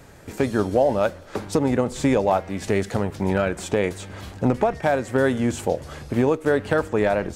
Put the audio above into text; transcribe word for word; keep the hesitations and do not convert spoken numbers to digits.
Figured walnut, something you don't see a lot these days coming from the United States. And the butt pad is very useful. If you look very carefully at it,